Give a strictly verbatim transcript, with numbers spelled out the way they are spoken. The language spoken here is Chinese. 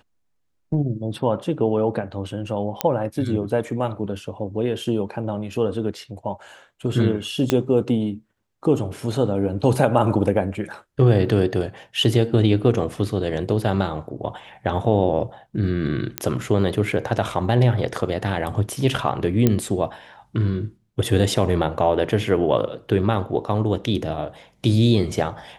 嗯，没错，这个我有感同身受。我后来自己有嗯再去曼谷的时候，我也是有看到你说的这个情况，就是嗯。世界各地各种肤色的人都在曼谷的感觉。对对对，世界各地各种肤色的人都在曼谷，然后，嗯，怎么说呢？就是它的航班量也特别大，然后机场的运作，嗯，我觉得效率蛮高的，这是我对曼谷刚落地的第一印象。